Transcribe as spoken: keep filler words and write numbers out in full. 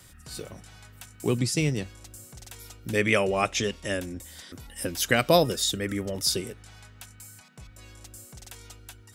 So we'll be seeing you. Maybe I'll watch it and and scrap all this, so maybe you won't see it.